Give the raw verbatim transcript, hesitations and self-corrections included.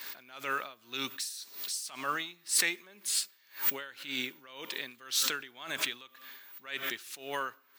another of Luke's summary statements, where he wrote in verse thirty-one, if you look right before